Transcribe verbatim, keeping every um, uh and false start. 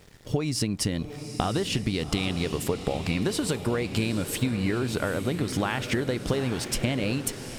Hoisington. Uh, this should be a dandy of a football game. This was a great game a few years, or I think it was last year they played. I think it was ten eight.